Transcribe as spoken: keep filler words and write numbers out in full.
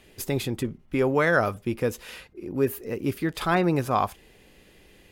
distinction to be aware of, because with if your timing is off,